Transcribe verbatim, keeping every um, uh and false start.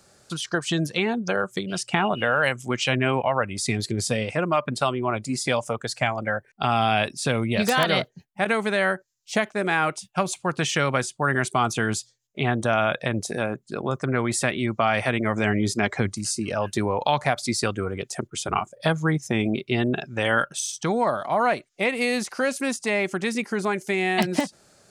subscriptions and their famous calendar, of which I know already Sam's going to say, hit them up and tell them you want a D C L focused calendar. Uh, so yes, you got head, it. O- head over there, check them out, help support the show by supporting our sponsors, and uh, and uh, let them know we sent you by heading over there and using that code D C L Duo, all caps D C L Duo, to get ten percent off everything in their store. All right. It is Christmas Day for Disney Cruise Line fans.